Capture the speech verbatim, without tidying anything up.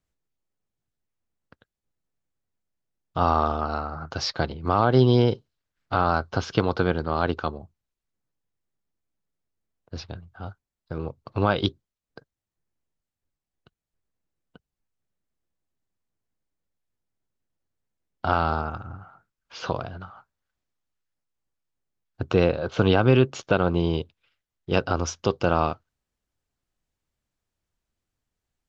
ああ、確かに。周りに、ああ、助け求めるのはありかも。確かにな。でも、お前、い、ああ、そうやな。だって、その辞めるって言ったのに、いや、あの、吸っとったら、